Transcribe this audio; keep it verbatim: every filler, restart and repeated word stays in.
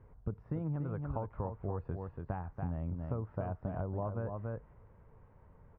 But seeing him as a cultural force is fascinating, so fascinating. I love it.